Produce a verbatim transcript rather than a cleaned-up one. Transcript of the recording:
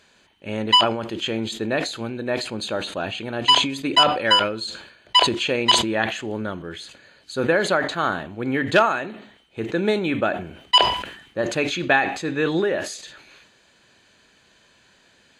And if I want to change the next one, the next one starts flashing, and I just use the up arrows to change the actual numbers. So there's our time. When you're done, hit the menu button. That takes you back to the list.